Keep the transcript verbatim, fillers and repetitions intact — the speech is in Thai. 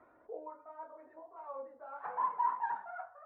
พูดมากก็ไม่ใช่พวกเราสิจ๊ะ